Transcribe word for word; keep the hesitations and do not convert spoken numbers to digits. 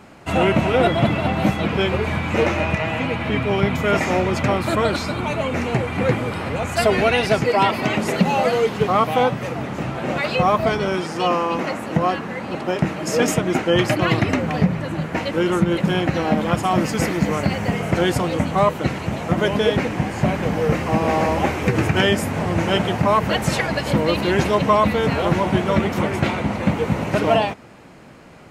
Very clear. I think people interest always comes first. So what is a profit? Profit? Profit is uh, what the system is based on. They don't really think uh, that's how the system is run, based on the profit. Everything uh, is based on making profit. That's true. So if there is no profit, there will be no interest. So,